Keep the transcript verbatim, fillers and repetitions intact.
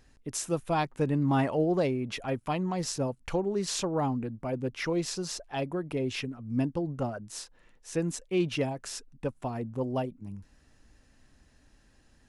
It's the fact that in my old age, I find myself totally surrounded by the choicest aggregation of mental duds since Ajax defied the lightning.